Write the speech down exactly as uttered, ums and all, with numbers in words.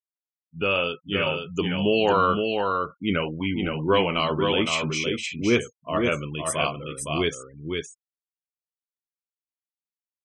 the, you the, know, the you know, more, the more, you know, we you know, grow in our relationship, our relationship with our with Heavenly our Father, Heavenly Father with, and with